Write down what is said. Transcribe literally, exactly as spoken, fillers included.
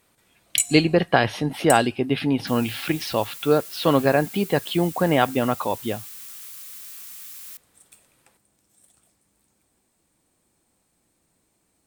Le libertà essenziali che definiscono il free software sono garantite a chiunque ne abbia una copia.